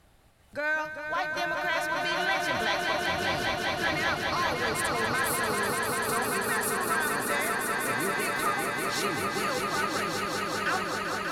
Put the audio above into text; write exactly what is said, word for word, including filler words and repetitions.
Girl, white Democrats will be lynching black folks. And I've always told my son, don't be messing around with that. If you get caught, she will punish you.